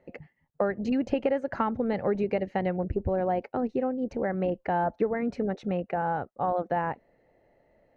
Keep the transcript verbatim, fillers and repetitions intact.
or do you take it as a compliment, or do you get offended when people are like, oh, you don't need to wear makeup, you're wearing too much makeup, all of that?